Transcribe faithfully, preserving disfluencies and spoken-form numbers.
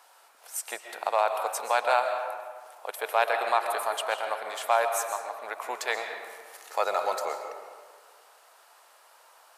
Es geht aber trotzdem weiter. Heute wird weitergemacht. Wir fahren später noch in die Schweiz, machen noch ein Recruiting. Fahrt ihr nach Montreux?